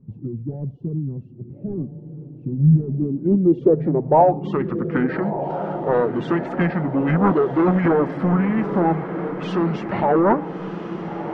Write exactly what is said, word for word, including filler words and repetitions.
is God setting us apart. So we have been in this section about sanctification, uh, the sanctification of the believer, that though we are free from sin's power,